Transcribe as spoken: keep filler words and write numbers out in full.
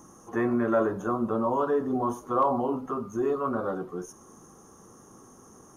Ottenne la Legion d'Onore e dimostrò molto zelo nella repressione.